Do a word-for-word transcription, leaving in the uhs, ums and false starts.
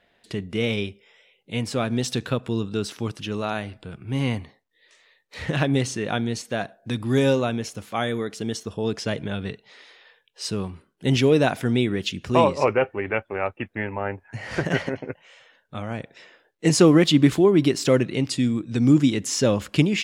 today. And so I missed a couple of those fourth of July, but man, I miss it. I miss that, the grill. I miss the fireworks. I miss the whole excitement of it. So enjoy that for me, Richie, please. Oh, oh definitely, definitely. I'll keep you in mind. All right. And so, Richie, before we get started into the movie itself, can you